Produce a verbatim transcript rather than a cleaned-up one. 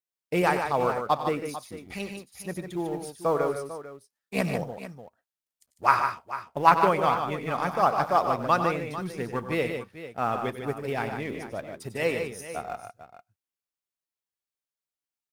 A I-powered updates to paint, snipping tools, photos, and more. Wow, wow, a lot going on. You, you know, I thought, I thought like Monday and Tuesday were big uh, with with A I news, but today is uh,